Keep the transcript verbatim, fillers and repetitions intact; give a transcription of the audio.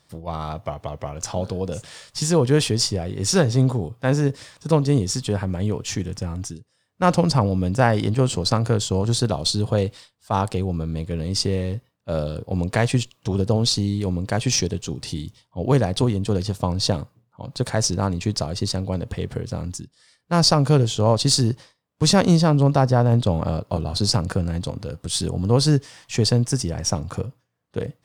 补啊，叭叭叭的超多的。其实我觉得学起来也是很辛苦，但是这中间也是觉得还蛮有趣的这样子。那通常我们在研究所上课的时候，就是老师会发给我们每个人一些呃我们该去读的东西，我们该去学的主题，未来做研究的一些方向，就开始让你去找一些相关的 paper 这样子。那上课的时候，其实不像印象中大家那种呃哦老师上课那一种的，不是，我们都是学生自己来上课。对，